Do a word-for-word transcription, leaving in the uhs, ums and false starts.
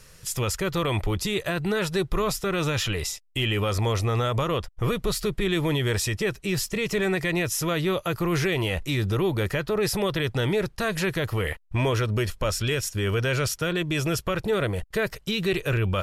с которым пути однажды просто разошлись. Или, возможно, наоборот, вы поступили в университет и встретили, наконец, свое окружение и друга, который смотрит на мир так же, как вы. Может быть, впоследствии вы даже стали бизнес-партнерами, как Игорь Рыбак.